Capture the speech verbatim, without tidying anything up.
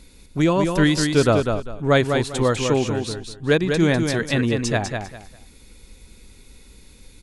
We all, we all three, three stood, stood up, up rifles, rifles to our shoulders, shoulders ready, ready to answer, answer any attack. attack.